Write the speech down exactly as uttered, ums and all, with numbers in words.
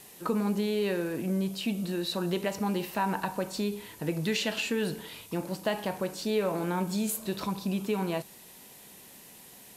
Commandé une étude sur le déplacement des femmes à Poitiers avec deux chercheuses et on constate qu'à Poitiers, en indice de tranquillité, on est à